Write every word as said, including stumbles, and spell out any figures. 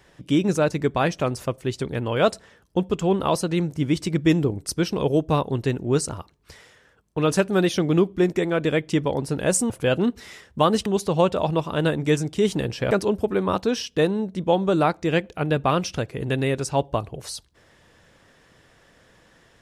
gegenseitige Beistandsverpflichtung erneuert und betonen außerdem die wichtige Bindung zwischen Europa und den U S A. Und als hätten wir nicht schon genug Blindgänger direkt hier bei uns in Essen werden, war nicht, musste heute auch noch einer in Gelsenkirchen entschärfen. Ganz unproblematisch, denn die Bombe lag direkt an der Bahnstrecke in der Nähe des Hauptbahnhofs.